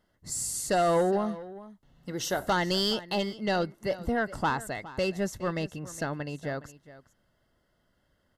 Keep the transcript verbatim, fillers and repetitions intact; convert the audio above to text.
so, they were sharp funny, so funny. And no, th- they're a classic. They just were making so many jokes.